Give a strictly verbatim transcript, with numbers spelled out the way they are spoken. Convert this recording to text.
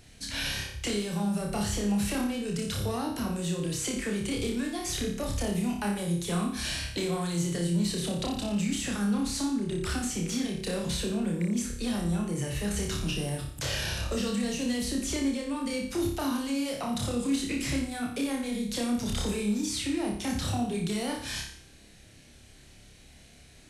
Téhéran va partiellement fermer le détroit par mesure de sécurité et menace le porte-avions américain. L'Iran et les États-Unis se sont entendus sur un ensemble de principes directeurs selon le ministre iranien des Affaires étrangères. Aujourd'hui à Genève se tiennent également des pourparlers entre Russes, Ukrainiens et Américains pour trouver une issue à quatre ans de guerre.